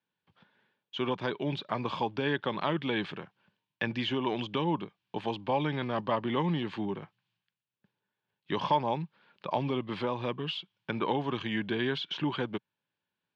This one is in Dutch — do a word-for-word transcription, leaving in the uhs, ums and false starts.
zodat hij ons aan de Galdeeën kan uitleveren, en die zullen ons doden of als ballingen naar Babylonië voeren. Jochanan, de andere bevelhebbers en de overige Judeërs sloegen het bevel.